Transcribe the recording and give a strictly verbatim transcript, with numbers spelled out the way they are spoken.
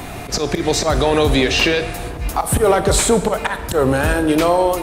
So people start going over your shit? I feel like a super actor, man, you know?